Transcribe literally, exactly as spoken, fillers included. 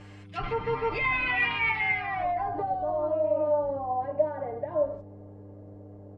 Go, go, go, go. Yeah! Let's go! I got it. That was